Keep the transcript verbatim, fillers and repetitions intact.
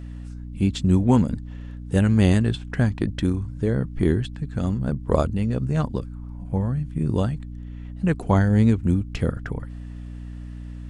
Each new woman that a man is attracted to, there appears to come a broadening of the outlook, or, if you like, an acquiring of new territory.